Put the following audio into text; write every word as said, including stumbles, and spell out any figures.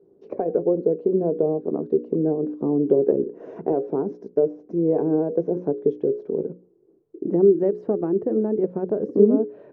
auch unser Kinderdorf und auch die Kinder und Frauen dort erfasst, dass, die, äh, dass Assad gestürzt wurde. Sie haben selbst Verwandte im Land, Ihr Vater ist Syrer. Mhm.